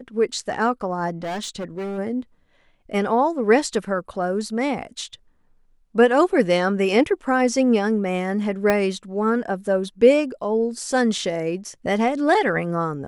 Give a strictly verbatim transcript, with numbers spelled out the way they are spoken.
which the alkali dust had ruined, and all the rest of her clothes matched. But over them the enterprising young man had raised one of those big old sunshades that had lettering on them.